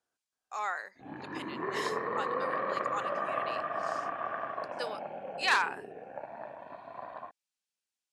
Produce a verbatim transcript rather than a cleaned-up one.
are dependent on a, like on a community. So yeah,